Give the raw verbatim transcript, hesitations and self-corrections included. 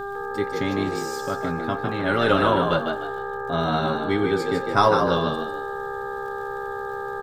Dick Cheney's fucking company. I really don't know, but uh, we would just get pallet loads